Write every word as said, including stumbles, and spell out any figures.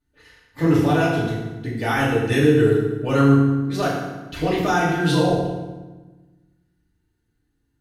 Come to find out that the, the guy that did it or whatever, he's like twenty-five years old.